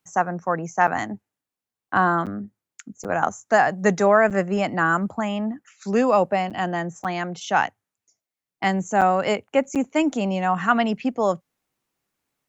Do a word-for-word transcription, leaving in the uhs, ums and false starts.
seven forty-seven. Um, let's see what else. The, the door of a Vietnam plane flew open and then slammed shut. And so it gets you thinking, you know, how many people have